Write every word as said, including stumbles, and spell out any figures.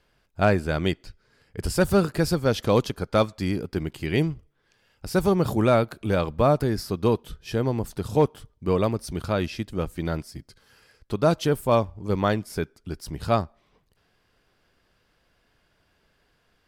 היי, זה עמית. את הספר כסף והשקעות שכתבתי, אתם מכירים? הספר מחולק לארבעת היסודות שהם המפתחות בעולם הצמיחה האישית והפיננסית. תודעת שפע ומיינדסט לצמיחה.